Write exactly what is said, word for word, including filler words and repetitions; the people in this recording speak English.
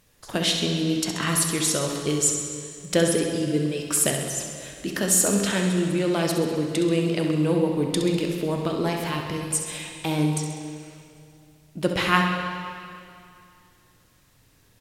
question you need to ask yourself is, does it even make sense? Because sometimes we realize what we're doing and we know what we're doing it for, but life happens and the path